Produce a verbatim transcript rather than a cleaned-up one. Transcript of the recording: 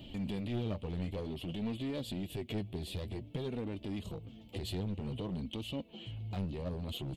entendido la polémica de los últimos días y dice que, pese a que Pérez Reverte dijo que sea un pleno tormentoso, han llegado a una solución.